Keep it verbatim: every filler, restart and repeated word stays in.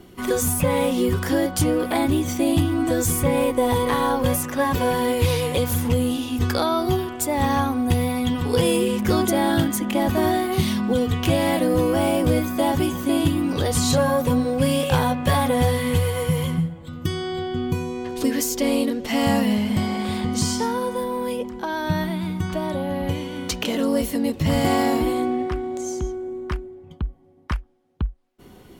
They'll say you could do anything. They'll say that I was clever. If we go down, then we go down together. We'll get away with everything. Let's show them we are better. We were staying in Paris. Show them we are better. To get away from your parents.